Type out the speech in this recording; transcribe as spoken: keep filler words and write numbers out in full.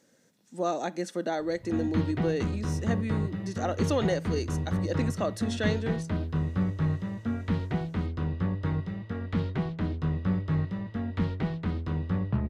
well, I guess for directing the movie, but you have you? Did, I don't, it's on Netflix. I, forget, I think it's called Two Strangers.